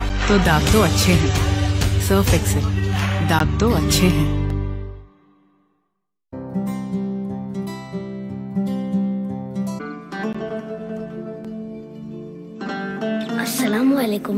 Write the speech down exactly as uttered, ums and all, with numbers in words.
तो दाग तो अच्छे हैं। सर्फ एक्सेल, दाग तो अच्छे हैं। अस्सलामुअलैकुम।